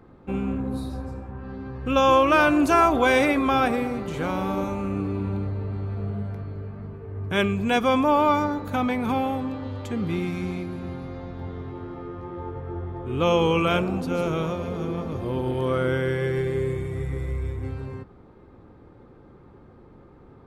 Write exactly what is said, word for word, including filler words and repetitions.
Lowlands away, my John, and nevermore coming home to me. Lowlands away.